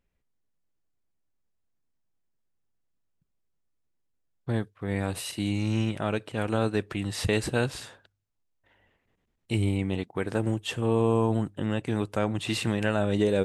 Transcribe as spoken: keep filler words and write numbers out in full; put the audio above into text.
Pues, pues así, ahora que hablas de princesas, y me recuerda mucho un- una que me gustaba muchísimo, era La Bella y la